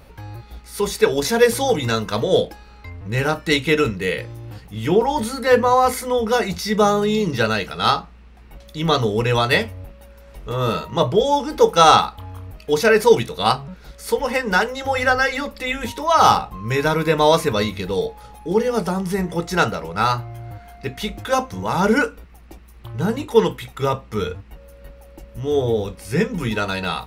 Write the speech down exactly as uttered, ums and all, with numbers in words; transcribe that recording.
そしておしゃれ装備なんかも狙っていけるんで、よろずで回すのが一番いいんじゃないかな。今の俺はね。うん。まあ、防具とか、おしゃれ装備とか、その辺何にもいらないよっていう人は、メダルで回せばいいけど、俺は断然こっちなんだろうな。で、ピックアップ悪っ。何このピックアップ。もう、全部いらないな。